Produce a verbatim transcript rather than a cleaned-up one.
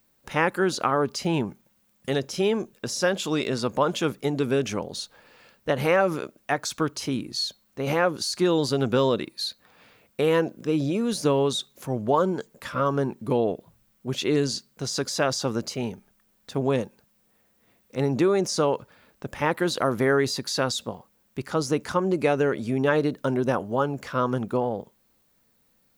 Packers are a team, and a team essentially is a bunch of individuals that have expertise. They have skills and abilities, and they use those for one common goal, which is the success of the team, to win. And in doing so, the Packers are very successful because they come together united under that one common goal.